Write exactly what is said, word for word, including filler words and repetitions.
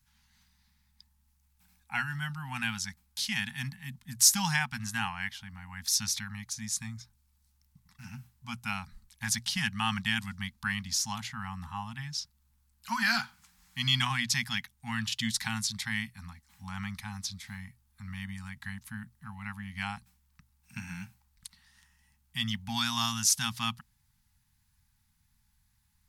I remember when I was a kid, and it, it still happens now, actually. My wife's sister makes these things. Mm-hmm. But uh, as a kid, Mom and Dad would make brandy slush around the holidays. Oh, yeah. And you know how you take, like, orange juice concentrate and, like, lemon concentrate and maybe, like, grapefruit or whatever you got? Mm-hmm. And you boil all this stuff up.